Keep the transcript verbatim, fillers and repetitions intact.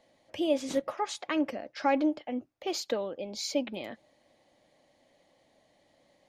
Appears as a crossed anchor, trident and pistol insignia.